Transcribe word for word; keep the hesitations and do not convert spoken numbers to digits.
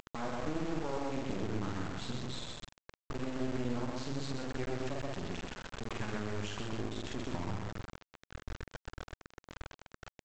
by doing what we do in my absence, bringing the nonsense that we reflected to carry our schools too far.